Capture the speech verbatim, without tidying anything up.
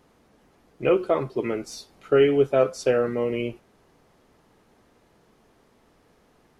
No compliments, pray without ceremony.